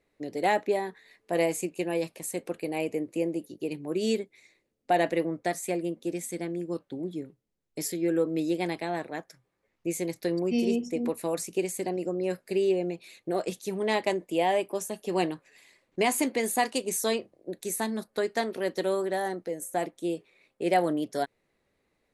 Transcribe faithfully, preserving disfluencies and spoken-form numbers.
quimioterapia, para decir que no hayas que hacer porque nadie te entiende y que quieres morir, para preguntar si alguien quiere ser amigo tuyo. Eso yo lo, me llegan a cada rato. Dicen, estoy muy Sí, triste, sí. por favor, si quieres ser amigo mío, escríbeme. No, es que es una cantidad de cosas que, bueno, me hacen pensar que, que soy, quizás no estoy tan retrógrada en pensar que era bonito